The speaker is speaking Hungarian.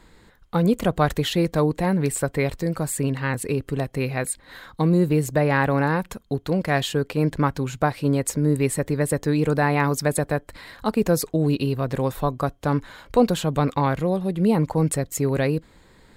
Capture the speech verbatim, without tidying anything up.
A nyitraparti séta után visszatértünk a színház épületéhez. A művészbejárón át utunk elsőként Matusz Bachynyec művészeti vezető irodájához vezetett, akit az új évadról faggattam, pontosabban arról, hogy milyen koncepcióra ép